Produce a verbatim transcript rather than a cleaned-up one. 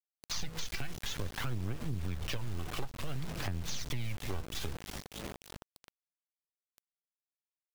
Six tracks were co-written with John McLaughlin and Steve Robson.